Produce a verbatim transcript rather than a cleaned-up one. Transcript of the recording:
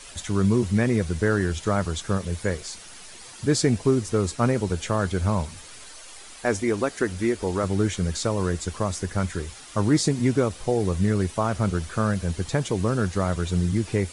to remove many of the barriers drivers currently face. This includes those unable to charge at home. As the electric vehicle revolution accelerates across the country, a recent YouGov poll of nearly five hundred current and potential learner drivers in the U K